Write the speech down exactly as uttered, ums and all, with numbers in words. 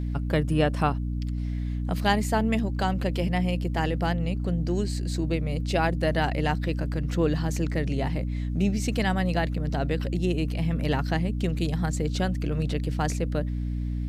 कर दिया था। अफगानिस्तान में हुक्काम का कहना है कि तालिबान ने कुंदूज सूबे में चार दर्रा इलाके का कंट्रोल हासिल कर लिया है। बीबीसी के नामा निगार के मुताबिक ये एक अहम इलाका है क्योंकि यहाँ से चंद किलोमीटर के फासले पर